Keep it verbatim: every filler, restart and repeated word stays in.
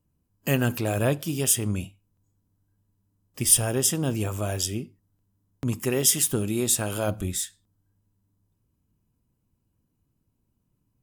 Ένα κλαράκι για Σεμί. Της άρεσε να διαβάζει μικρές ιστορίες αγάπης.